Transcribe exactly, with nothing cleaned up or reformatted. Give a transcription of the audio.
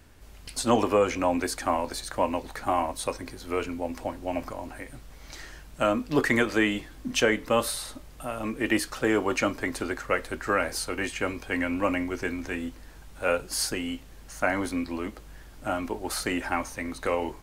It's an older version on this card. This is quite an old card, so I think it's version one point one I've got on here. Um, looking at the Jade bus, um, it is clear we're jumping to the correct address, so it is jumping and running within the uh, C one thousand loop, um, but we'll see how things go